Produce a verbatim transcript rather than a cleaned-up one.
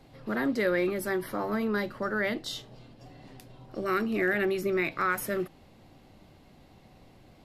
What I'm doing is I'm following my quarter inch along here, and I'm using my awesome